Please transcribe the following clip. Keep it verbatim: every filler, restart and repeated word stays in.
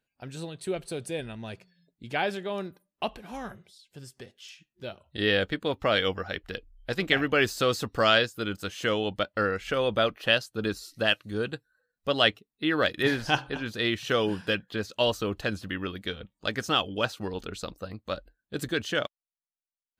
I'm just only two episodes in. And I'm like, you guys are going up in arms for this bitch, though. Yeah, people have probably overhyped it. I think okay. everybody's so surprised that it's a show about or a show about chess that is that good. But like, you're right. It is it is a show that just also tends to be really good. Like, it's not Westworld or something, but it's a good show.